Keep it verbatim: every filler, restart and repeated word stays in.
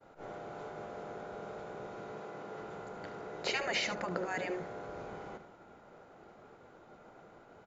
Чем еще поговорим?